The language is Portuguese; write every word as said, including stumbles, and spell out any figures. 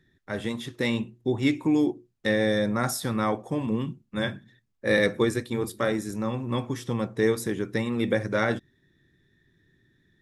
A gente tem currículo é, nacional comum, né? É, coisa que em outros países não, não costuma ter, ou seja, tem liberdade